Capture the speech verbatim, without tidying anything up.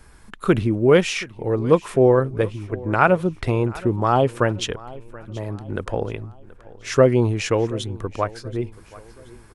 could he wish or look for that he would not have obtained through my friendship?" demanded Napoleon, shrugging his shoulders in perplexity.